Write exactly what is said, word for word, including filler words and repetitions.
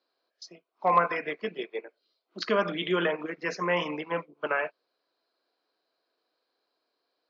से कॉमा दे दे के दे देना। उसके बाद वीडियो लैंग्वेज, जैसे मैं हिंदी में बनाया